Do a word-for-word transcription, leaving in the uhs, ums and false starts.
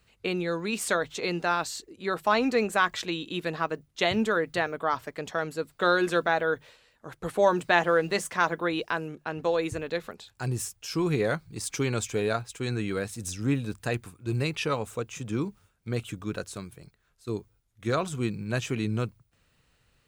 in your research in that your findings actually even have a gender demographic in terms of girls are better or performed better in this category and, and boys in a different. And it's true here, it's true in Australia, it's true in the U S. It's really the type of, the nature of what you do make you good at something. So girls will naturally not